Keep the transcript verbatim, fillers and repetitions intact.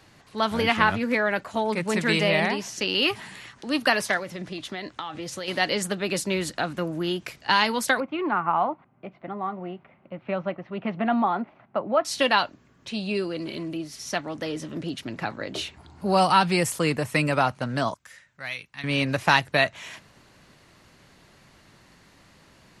Lovely Hi, to have Jenna. you here on a cold Good winter day here. in D C We've got to start with impeachment, obviously. That is the biggest news of the week. I will start with you, Nahal. It's been a long week. It feels like this week has been a month. But what stood out to you in, in these several days of impeachment coverage? Well, obviously the thing about the milk, right? I mean, the fact that